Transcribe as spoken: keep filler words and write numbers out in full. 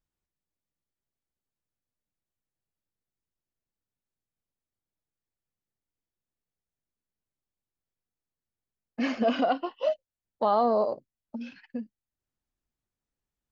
哇哦，